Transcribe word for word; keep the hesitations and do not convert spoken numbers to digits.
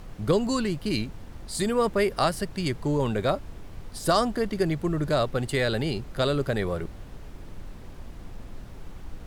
గంగూలీకి సినిమాపై ఆసక్తి ఎక్కువ ఉండగా, సాంకేతిక నిపుణుడుగా పనిచేయాలని కలలు కనేవారు.